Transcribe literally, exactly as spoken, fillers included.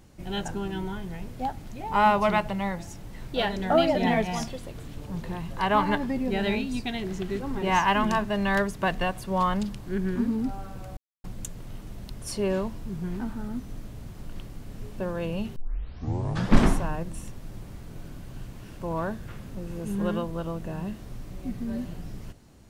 And that's going online, right? Yep. Yeah. Uh, what about the nerves? Yeah, the nerves. Oh, yeah, the yeah. nerves, one through six. Okay, I don't know. Yeah, there you can. It's a good. Yeah, I don't yeah. have the nerves, but that's one. Mm-hmm. Mm-hmm. Two. Mm-hmm. Uh-huh. Three. Both sides. Four. There's this mm-hmm. little little guy. Mm-hmm.